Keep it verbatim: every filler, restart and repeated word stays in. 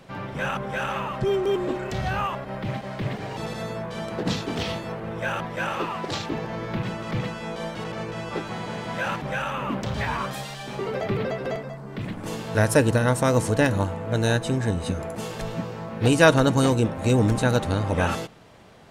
呀呀，不了！呀呀，呀呀呀！来，再给大家发个福袋啊，让大家精神一下。没加团的朋友给给我们加个团，好吧？